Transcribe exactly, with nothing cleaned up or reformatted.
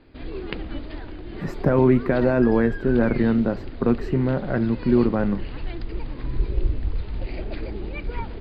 Está ubicada al oeste de Arriondas, próxima al núcleo urbano.